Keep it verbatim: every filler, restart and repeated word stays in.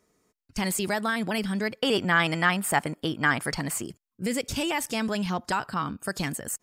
Tennessee Redline, one eight hundred eight eight nine nine seven eight nine for Tennessee. Visit k s gambling help dot com for Kansas.